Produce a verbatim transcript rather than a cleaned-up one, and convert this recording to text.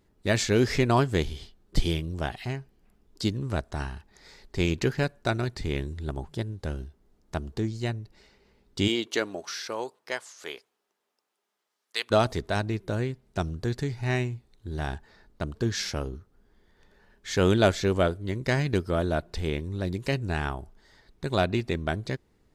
Giả sử khi nói về thiện và ác, chính và tà, thì trước hết ta nói thiện là một danh từ, tầm tư danh, chỉ cho một số các việc. Tiếp đó thì ta đi tới tầm tư thứ hai là tầm tư sự. Sự là sự vật, những cái được gọi là thiện là những cái nào, tức là đi tìm bản chất